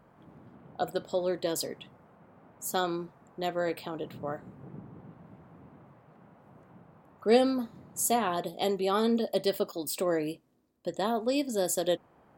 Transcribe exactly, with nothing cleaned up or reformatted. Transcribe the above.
of the polar desert, some never accounted for. Grim, sad, and beyond a difficult story, but that leaves us at a